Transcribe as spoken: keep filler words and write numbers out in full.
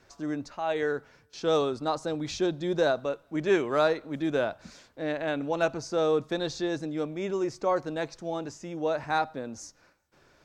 through entire shows. Not saying we should do that, but we do, right? We do that. And, and one episode finishes, and you immediately start the next one to see what happens.